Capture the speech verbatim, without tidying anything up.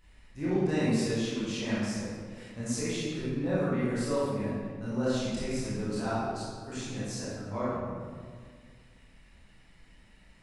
The old dame said she would sham sick, and say she could never be herself again unless she tasted those apples, for she had set her heart on them.